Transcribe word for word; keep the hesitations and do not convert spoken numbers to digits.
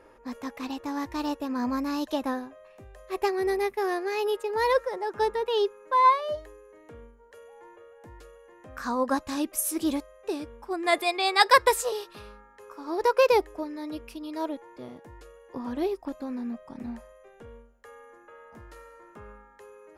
元彼と別れて間もないけど、頭の中は毎日マロくんのことでいっぱい。顔がタイプすぎるってこんな前例なかったし、顔だけでこんなに気になるって悪いことなのかな。